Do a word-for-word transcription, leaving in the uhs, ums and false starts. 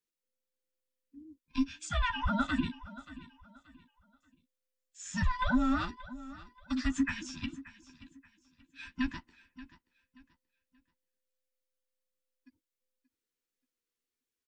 そうなの？するの？お恥ずかしい。なんか、なんか、